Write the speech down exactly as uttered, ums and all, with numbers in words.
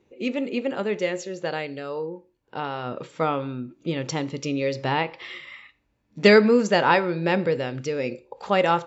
Even even other dancers that I know uh, from, you know, ten, fifteen years back, there are moves that I remember them doing quite often